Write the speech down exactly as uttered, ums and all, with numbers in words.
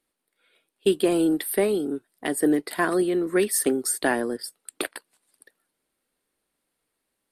He gained fame as an Italian racing stylist.